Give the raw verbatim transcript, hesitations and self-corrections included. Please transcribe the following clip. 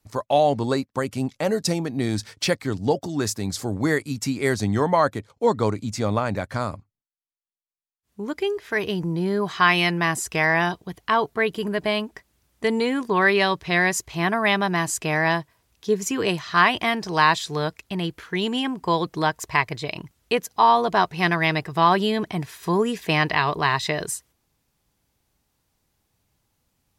For all the late-breaking entertainment news, check your local listings for where E T airs in your market or go to E T online dot com. Looking for a new high-end mascara without breaking the bank? The new L'Oreal Paris Panorama Mascara gives you a high-end lash look in a premium gold luxe packaging. It's all about panoramic volume and fully fanned-out lashes.